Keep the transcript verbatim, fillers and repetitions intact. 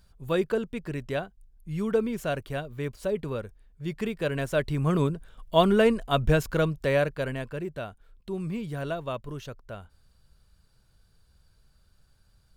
वैकल्पिकरित्या, युडमी सारख्या वेबसाइटवर विक्री करण्यासाठी म्हणून ऑनलाइन अभ्यासक्रम तयार करण्याकरिता तुम्ही ह्याला वापरू शकता.